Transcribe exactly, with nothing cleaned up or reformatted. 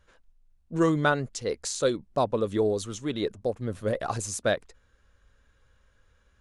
romantic soap bubble of yours was really at the bottom of it, I suspect.